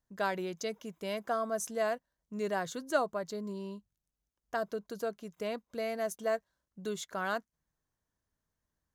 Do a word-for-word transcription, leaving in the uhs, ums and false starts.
गाडयेचें कितेंय काम आसल्यार निराशूच जावपाचें न्ही. तातूंत तुजो कितेंय प्लॅन आसल्यार दुश्काळांत